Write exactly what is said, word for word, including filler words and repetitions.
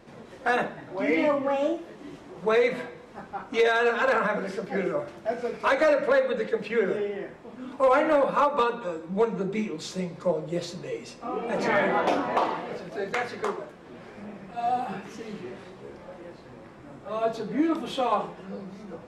Huh? Wave. Do you know Wave? Wave? Yeah, I don't, I don't have a computer. I got to play with the computer. Yeah, yeah. Oh, I know. How about the, one of the Beatles thing called Yesterdays? Oh, that's, yeah. a good one. That's a good one. Uh, let's see. Uh, it's a beautiful song.